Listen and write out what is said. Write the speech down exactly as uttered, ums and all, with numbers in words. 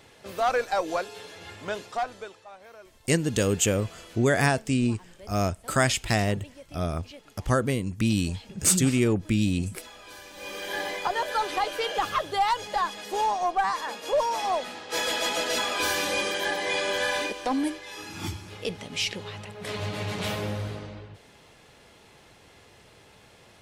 In the dojo, we're at the uh, Crash Pad uh, apartment B, Studio B. اطمن انت مش لوحدك.